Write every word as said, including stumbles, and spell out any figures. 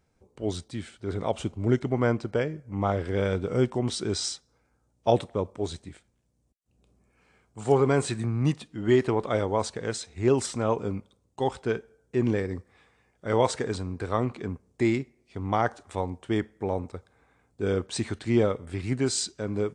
positief. Er zijn absoluut moeilijke momenten bij, maar uh, de uitkomst is altijd wel positief. Voor de mensen die niet weten wat ayahuasca is, heel snel een korte inleiding. Ayahuasca is een drank, een thee, gemaakt van twee planten. De Psychotria viridis en de